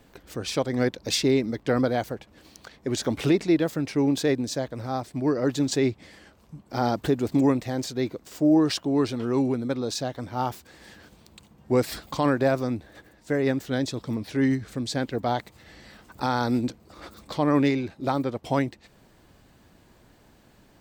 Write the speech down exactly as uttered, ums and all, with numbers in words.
for shutting out a Shea McDermott effort. It was a completely different Tyrone side in the second half, more urgency, uh, played with more intensity, got four scores in a row in the middle of the second half, with Conor Devlin very influential coming through from centre back, and Conor O'Neill landed a point.